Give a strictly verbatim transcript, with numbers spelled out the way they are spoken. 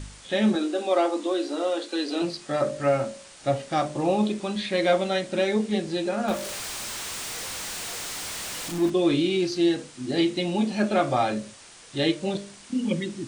Lembra, ele demorava dois anos, três anos para ficar pronto, e quando chegava na entrega o cliente dizia, ah, mudou isso, e, e aí tem muito retrabalho. E aí com a gente